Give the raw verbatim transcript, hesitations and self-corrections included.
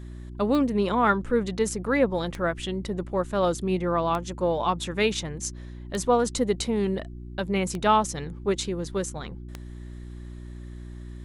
A wound in the arm proved a disagreeable interruption to the poor fellow's meteorological observations, as well as to the tune of Nancy Dawson, which he was whistling.